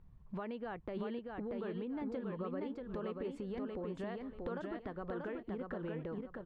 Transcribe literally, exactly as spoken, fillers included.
வணிக அட்டையில் உங்கள் மின்னஞ்சல் முகவரி, தொலைபேசி எண் போன்ற தொடர்பு தகவல்கள் இருக்க வேண்டும்.